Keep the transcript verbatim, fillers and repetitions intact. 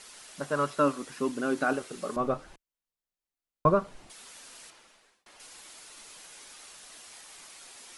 مثلا هو اشتغل فوتوشوب، ناوي يتعلم في البرمجه برمجه